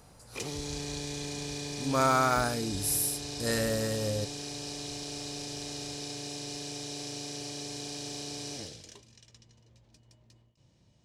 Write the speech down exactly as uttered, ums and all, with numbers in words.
Mas é...